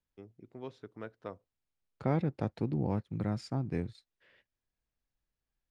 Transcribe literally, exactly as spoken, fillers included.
E com você, como é que tá? Cara, tá tudo ótimo, graças a Deus.